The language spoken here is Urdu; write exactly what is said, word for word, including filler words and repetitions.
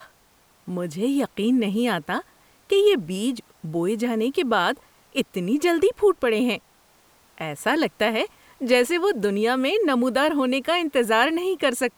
مجھے یقین نہیں آتا کہ یہ بیج بوئے جانے کے بعد اتنی جلدی پھوٹ پڑے ہیں۔ ایسا لگتا ہے جیسے وہ دنیا میں نمودار ہونے کا انتظار نہیں کر سکتے۔